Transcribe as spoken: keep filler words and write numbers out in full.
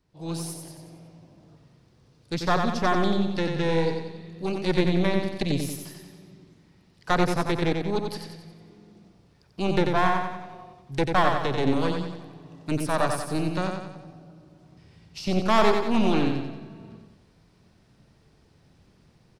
August își aduce aminte de un eveniment trist care s-a petrecut undeva departe de noi, în Țara Sfântă, și în care unul